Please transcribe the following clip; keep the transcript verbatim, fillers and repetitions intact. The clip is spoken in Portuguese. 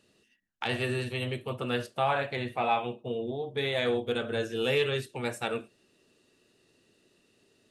Às vezes eles vinham me contando a história que eles falavam com o Uber, aí o Uber era brasileiro, eles conversaram.